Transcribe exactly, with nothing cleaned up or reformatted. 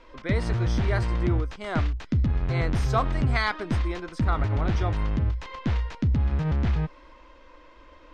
But basically, she has to deal with him, and something happens at the end of this comic. I want to jump...